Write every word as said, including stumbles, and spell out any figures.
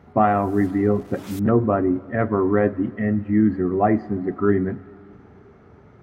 file reveals that nobody ever read the end-user license agreement.